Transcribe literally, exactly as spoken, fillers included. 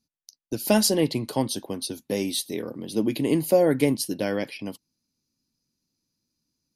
The fascinating consequence of Bayes' theorem is that we can infer against the direction of